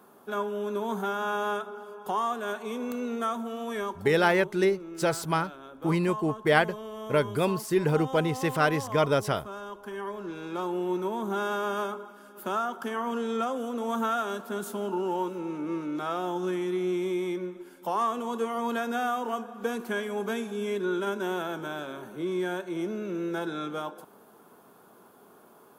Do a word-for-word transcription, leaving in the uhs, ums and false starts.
बेलायतले चस्मा, कुहिनोको प्याड र गम सिल्डहरू पनि सिफारिस गर्दछ। قالوا ادع لنا ربك يبين لنا ما هي إن البقر